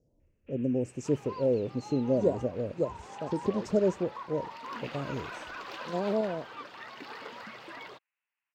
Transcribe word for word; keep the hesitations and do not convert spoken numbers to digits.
in the more specific area of machine learning, yeah. is that right? Yes. So could right. you tell us what, what, what that is? Uh,